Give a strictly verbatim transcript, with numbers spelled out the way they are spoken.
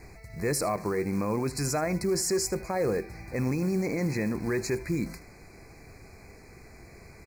This operating mode was designed to assist the pilot in leaning the engine rich of peak.